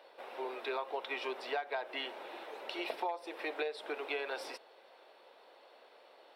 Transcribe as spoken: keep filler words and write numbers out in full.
pour nous te rencontrer aujourd'hui à garder qui force et faiblesse que nous gagnons dans le système.